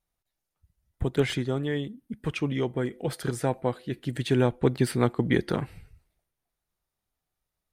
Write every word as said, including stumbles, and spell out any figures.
"Podeszli do niej i poczuli obaj ostry zapach, jaki wydziela podniecona kobieta."